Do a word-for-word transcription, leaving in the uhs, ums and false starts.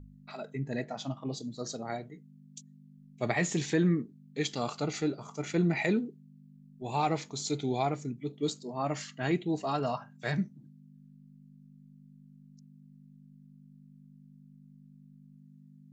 حلقتين ثلاثه عشان اخلص المسلسل والحاجات دي. فبحس الفيلم قشطه، اختار فيلم اختار فيلم حلو وهعرف قصته وهعرف البلوت تويست وهعرف نهايته في قعده واحده، فاهم؟